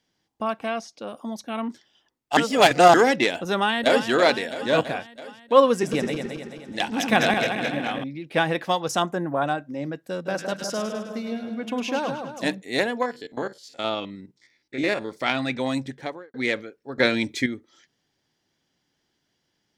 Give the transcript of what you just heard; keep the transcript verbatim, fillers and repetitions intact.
podcast uh, almost got him. Uh, you, like, no, your idea. Was it my idea? That was your idea. Yeah. Okay. Well, it was again. Yeah, it was kind of, you know, you kind of had to come up with something. Why not name it the best episode of the uh, original show? And, and it works. It works. Um, but yeah, we're finally going to cover it. We have. We're going to